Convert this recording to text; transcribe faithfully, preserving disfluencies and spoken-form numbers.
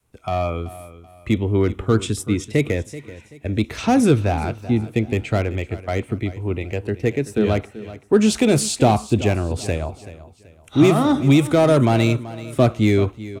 of people who would purchase these tickets. And because of that, you'd think they'd try to make it right for people who didn't get their tickets. They're like, we're just going to stop the general sale. We've, we've got our money. Fuck you.